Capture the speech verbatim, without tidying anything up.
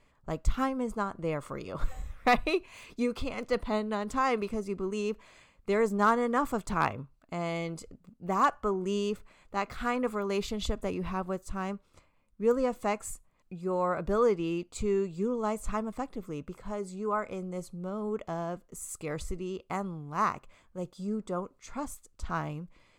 Like time is not there for you, right? You can't depend on time because you believe there is not enough of time. And that belief, that kind of relationship that you have with time really affects your ability to utilize time effectively because you are in this mode of scarcity and lack. Like you don't trust time